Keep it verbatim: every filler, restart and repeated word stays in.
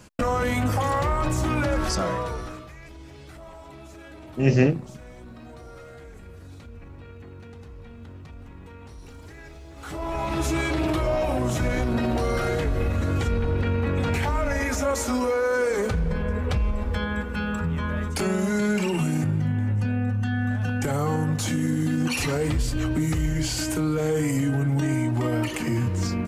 Sorry. Mm-hmm. Down to the place we used to lay when we were kids.